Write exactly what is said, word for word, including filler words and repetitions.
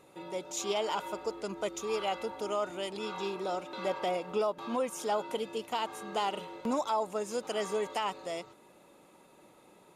Deci el a făcut împăciuirea tuturor religiilor de pe glob. Mulți l-au criticat, dar nu au văzut rezultate.